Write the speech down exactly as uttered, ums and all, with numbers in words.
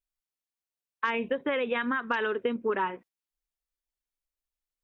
A esto se le llama valor temporal.